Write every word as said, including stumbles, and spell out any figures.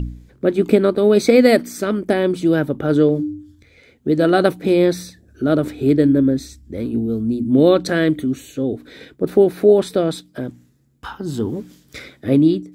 But you cannot always say that. Sometimes you have a puzzle with a lot of pairs, a lot of hidden numbers, then you will need more time to solve. But for four stars a puzzle, I need